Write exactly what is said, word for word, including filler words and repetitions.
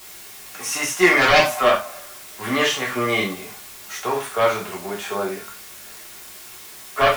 системе рабства внешних мнений, что скажет другой человек. Как